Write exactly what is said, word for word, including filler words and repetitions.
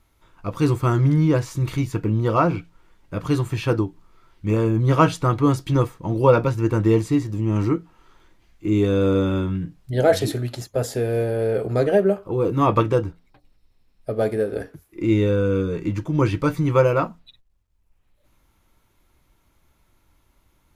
Après, ils ont fait un mini Assassin's Creed qui s'appelle Mirage. Et après, ils ont fait Shadow. Mais euh, Mirage, c'était un peu un spin-off. En gros, à la base, ça devait être un D L C, c'est devenu un jeu. Et. Euh... Mirage, c'est celui qui se passe euh, au Maghreb, là? Ouais, non, à Bagdad. À Bagdad, ouais. Et, euh, et du coup, moi, j'ai pas fini Valhalla.